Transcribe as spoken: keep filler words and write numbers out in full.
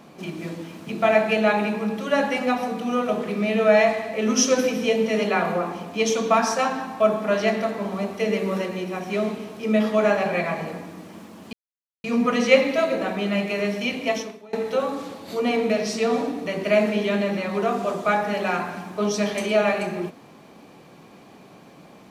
Y para que la agricultura tenga futuro, lo primero es el uso eficiente del agua, y eso pasa por proyectos como este de modernización y mejora de regadío. Y un proyecto que también hay que decir que ha supuesto una inversión de tres millones de euros por parte de la Consejería de Agricultura.